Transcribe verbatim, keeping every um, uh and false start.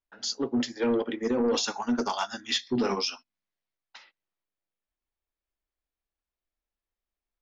la consideren la primera o la segona catalana més poderosa.